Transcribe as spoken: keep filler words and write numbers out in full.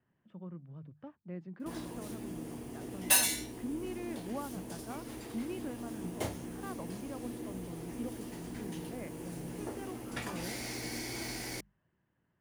저거를 모아뒀다? 네, 지금 그렇게 주장을 하고 있는 겁니다. 그러니까 금리를 모아놨다가 금리 절반을 팔아 넘기려고 했던 거 이렇게 보고 있는데 실제로 그거